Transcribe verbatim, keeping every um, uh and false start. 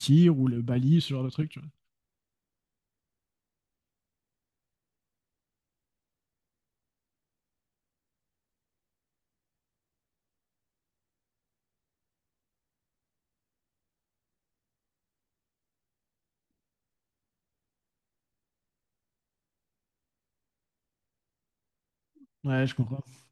tir ou le Bali, ce genre de truc, tu vois. Ouais, je comprends.